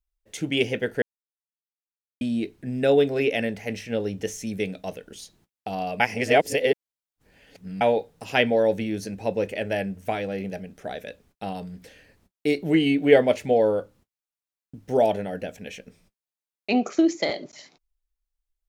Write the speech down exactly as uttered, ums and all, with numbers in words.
to be a hypocrite, be knowingly and intentionally deceiving others. Um, I think it's the opposite. Now, high moral views in public and then violating them in private. Um, it, we we are much more broad in our definition. Inclusive.